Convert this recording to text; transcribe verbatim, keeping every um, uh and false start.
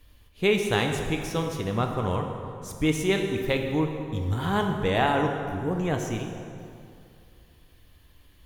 সেই science fiction চিনেমাখনৰ special ইফেক্টবোৰ ইমান বেয়া আৰু পুৰণি আছিল।